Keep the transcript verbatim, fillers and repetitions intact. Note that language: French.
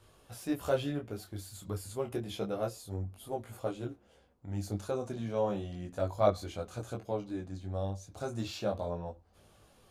assez fragiles parce que c'est bah, c'est souvent le cas des chats de race, ils sont souvent plus fragiles, mais ils sont très intelligents et il était incroyable ce chat, très très proche des, des humains. C'est presque des chiens par moment.